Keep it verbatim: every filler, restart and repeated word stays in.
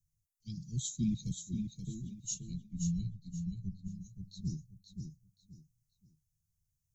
Ein ausführlicher Bericht beschreibt die neuen Kommunikation.